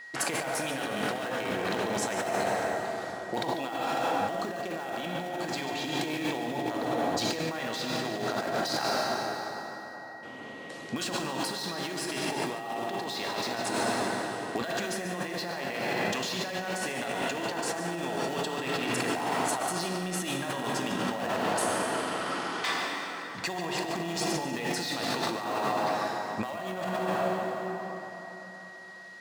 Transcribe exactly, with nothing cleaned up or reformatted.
つけた罪などに問われている男の裁判。男が僕だけが貧乏くじを引いていると思ったと事件前の心境を語りました。無職の対馬悠介被告はおととしはちがつ、小田急線の電車内で女子大学生など乗客さんにんを包丁で切りつけた殺人未遂などの罪に問われています。今日の被告人質問で対馬被告は周りの